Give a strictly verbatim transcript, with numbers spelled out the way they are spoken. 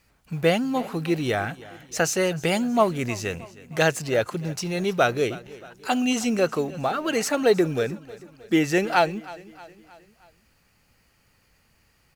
bank मावख'गिरिया सासे bank मावगिरिजों गाज्रि आखु दिन्थिनायनि बागै आंनि जिंगाखौ माबोरै सामलायदोंमोन, बेजों आं